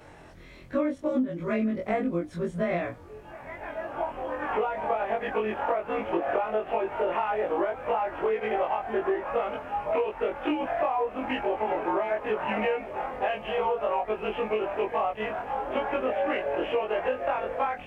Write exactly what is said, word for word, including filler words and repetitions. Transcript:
Correspondent Raymond Edwards was there. Flagged by heavy police presence with banners hoisted high and red flags waving in the hot midday sun, close to two thousand people from a variety of unions, N G Os and opposition political parties took to the streets to show their dissatisfaction